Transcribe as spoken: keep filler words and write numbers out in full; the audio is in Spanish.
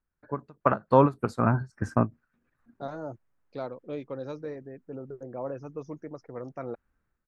corto para todos los personajes que son. Ah, claro. Y con esas de, de, de los Vengadores, esas dos últimas que fueron tan largas.